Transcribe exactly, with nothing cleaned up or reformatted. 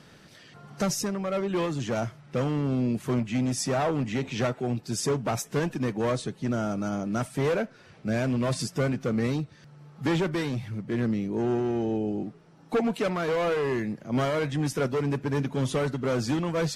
Está sendo maravilhoso já. Então, foi um dia inicial, um dia que já aconteceu bastante negócio aqui na, na, na feira, né, no nosso stand também. Veja bem, Benjamin, o... como que a maior, a maior administradora independente de consórcio do Brasil não vai se